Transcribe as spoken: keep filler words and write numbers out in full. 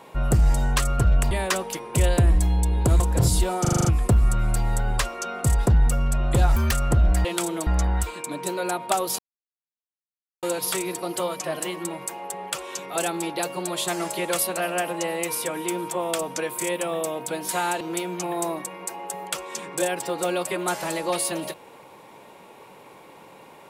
Quiero que quede en otra ocasión. Ya, yeah. En uno, metiendo la pausa, poder seguir con todo este ritmo. Ahora mira como ya no quiero cerrar de ese Olimpo. Prefiero pensar mismo, ver todo lo que mata el egocentrismo.